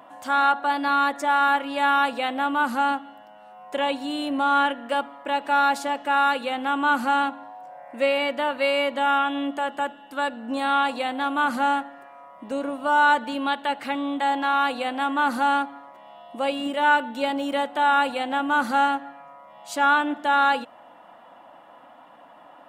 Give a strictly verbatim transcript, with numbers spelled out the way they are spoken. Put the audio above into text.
स्थापनाचार्याय नमः त्रयीमार्गप्रकाशकाय नमः वेदवेदान्ततत्त्वज्ञाय नमः दुर्वादिमतखण्डनाय नमः वैराग्यनिरताय नमः शान्ताय